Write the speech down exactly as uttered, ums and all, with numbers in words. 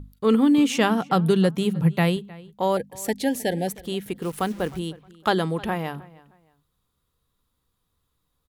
उन्होंने शाह अब्दुल लतीफ़ भट्टाई और सचल सरमस्त की फ़िक्र फ़न पर भी कलम उठाया।